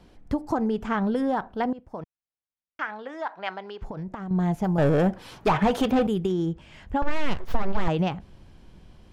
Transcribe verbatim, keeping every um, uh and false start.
ทุกคนมีทางเลือกและมีผลทางเลือกเนี่ยมันมีผลตามมาเสมออยากให้คิดให้ดีๆเพราะว่าส่วนใหญ่เนี่ย